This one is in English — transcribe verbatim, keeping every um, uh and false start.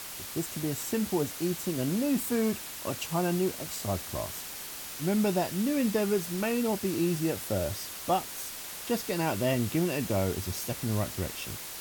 This can be as simple as eating a new food or trying a new exercise class. Remember that new endeavours may not be easy at first, but just getting out there and giving it a go is a step in the right direction.